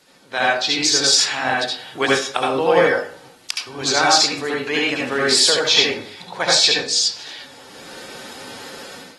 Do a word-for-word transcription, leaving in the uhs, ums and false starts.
that Jesus had with a lawyer who was asking very big and very searching questions.